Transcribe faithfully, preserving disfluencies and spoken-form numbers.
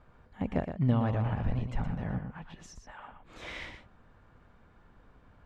I got, no, I don't have any tone there. I just, no.